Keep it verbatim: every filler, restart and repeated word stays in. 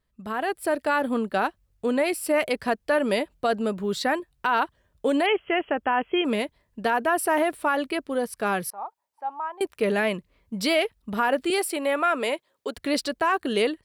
भारत सरकार हुनका उन्नैस सए एकहत्तर मे पद्मभूषण आ उन्नैस सए सतासी मे दादासाहेब फाल्के पुरस्कारसँ सम्मानित कयलनि जे भारतीय सिनेमामे उत्कृष्टताक लेल